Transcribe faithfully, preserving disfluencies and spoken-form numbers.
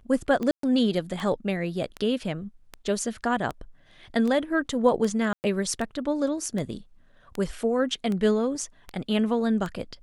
With but little need of the help Mary yet gave him, Joseph got up, and led her to what was now a respectable little smithy, with forge and bellows, and anvil and bucket.